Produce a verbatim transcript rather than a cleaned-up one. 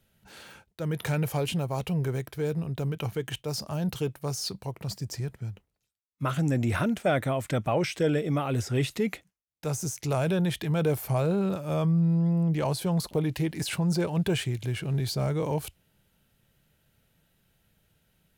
damit keine falschen Erwartungen geweckt werden und damit auch wirklich das eintritt, was prognostiziert wird. Machen denn die Handwerker auf der Baustelle immer alles richtig? Das ist leider nicht immer der Fall. Ähm, die Ausführungsqualität ist schon sehr unterschiedlich und ich sage oft,